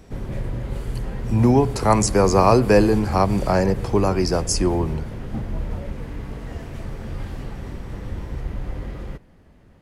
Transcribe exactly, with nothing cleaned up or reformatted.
Nur Transversalwellen haben eine Polarisation.